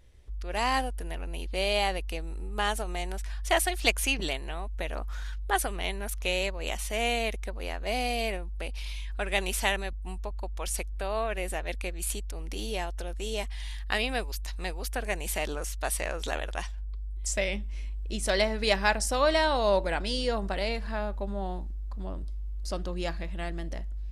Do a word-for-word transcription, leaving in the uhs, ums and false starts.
tener una idea de que más o menos, o sea, soy flexible, ¿no? Pero más o menos qué voy a hacer, qué voy a ver, ve- organizarme un poco por sectores, a ver qué visito un día, otro día. A mí me gusta, me gusta organizar los paseos, la verdad. Sí. ¿Y solés viajar sola o con amigos, en pareja? ¿Cómo, cómo son tus viajes generalmente?